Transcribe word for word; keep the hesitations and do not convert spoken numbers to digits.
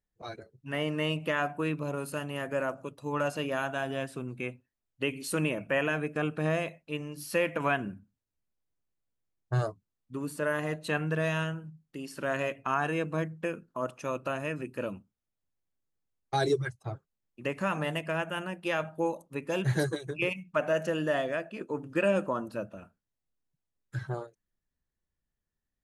आ रहा हूँ। नहीं नहीं, क्या कोई भरोसा नहीं अगर आपको थोड़ा सा याद आ जाए सुन के। देख सुनिए, पहला विकल्प है इनसेट वन। हाँ। दूसरा है चंद्रयान। तीसरा है आर्यभट्ट। और चौथा है विक्रम। आर्यभट्ट था। देखा, मैंने कहा था ना कि आपको विकल्प सुन के पता चल जाएगा कि उपग्रह कौन सा था। हाँ।